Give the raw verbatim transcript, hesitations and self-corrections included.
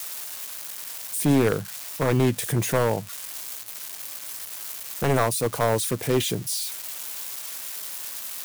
fear, or a need to control. And it also calls for patience.